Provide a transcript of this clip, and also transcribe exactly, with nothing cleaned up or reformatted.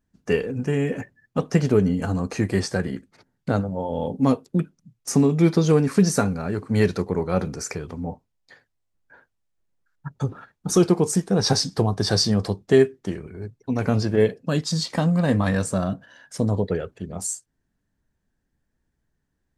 て、で、まあ、適度にあの休憩したり、あの、まあ、うそのルート上に富士山がよく見えるところがあるんですけれども、そういうとこ着いたら写真、止まって写真を撮ってっていう、こんな感じで、まあいちじかんぐらい毎朝、そんなことをやっています。